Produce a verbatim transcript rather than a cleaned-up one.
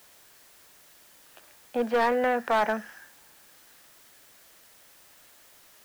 Идеальная пара.